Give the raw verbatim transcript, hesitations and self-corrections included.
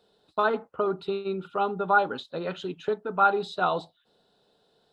spike protein from the virus. They actually trick the body's cells